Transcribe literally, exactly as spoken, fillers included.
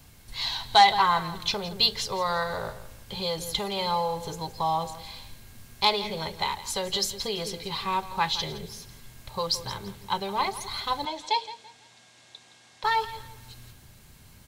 But um, trimming beaks or his toenails, his little claws, anything like that. So just please, if you have questions, post them. Otherwise, have a nice day. Bye.